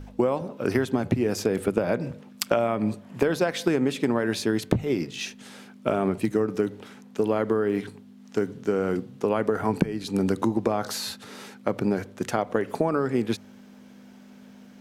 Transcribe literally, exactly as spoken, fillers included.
Well, here's my P S A for that. Um, there's actually a Michigan Writer Series page. Um, if you go to the, the library, the, the, the library homepage, and then the Google box up in the, the top right corner, you just